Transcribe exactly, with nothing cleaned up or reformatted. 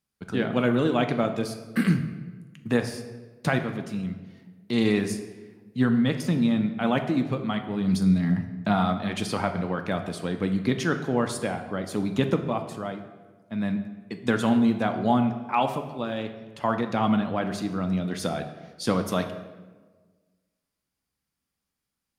Quickly. Yeah. What I really like about this this type of a team is you're mixing in. I like that you put Mike Williams in there, um, and it just so happened to work out this way. But you get your core stack right. So we get the Bucs right, and then it, there's only that one alpha play, target dominant wide receiver on the other side. So it's like